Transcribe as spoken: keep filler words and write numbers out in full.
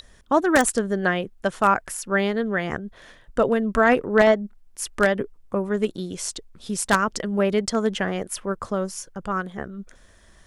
All the rest of the night the fox ran and ran, but when bright red spread over the east, he stopped and waited till the giants were close upon him.